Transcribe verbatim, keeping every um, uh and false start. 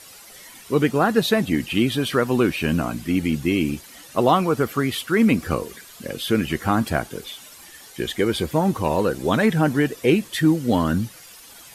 We'll be glad to send you Jesus Revolution on D V D, along with a free streaming code as soon as you contact us. Just give us a phone call at one eight hundred eight two one